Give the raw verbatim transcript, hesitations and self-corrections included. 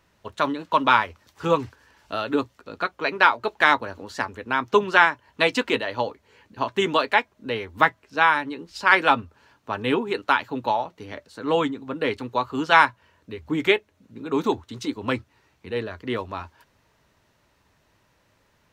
một trong những con bài thường uh, được các lãnh đạo cấp cao của Đảng Cộng sản Việt Nam tung ra ngay trước kỳ đại hội. Họ tìm mọi cách để vạch ra những sai lầm, và nếu hiện tại không có thì họ sẽ lôi những vấn đề trong quá khứ ra để quy kết những cái đối thủ chính trị của mình. Thì đây là cái điều mà